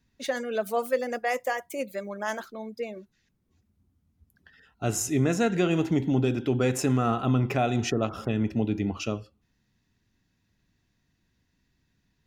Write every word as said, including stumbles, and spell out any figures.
שלנו לבוא ולנבא את העתיד, ומול מה אנחנו עומדים. אז עם איזה אתגרים את מתמודדת, או בעצם המנכ"לים שלך מתמודדים עכשיו?